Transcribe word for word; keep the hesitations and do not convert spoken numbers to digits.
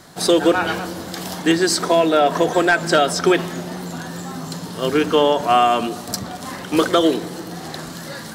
So good. This is called uh, coconut uh, squid. Or we call um, mực đồng.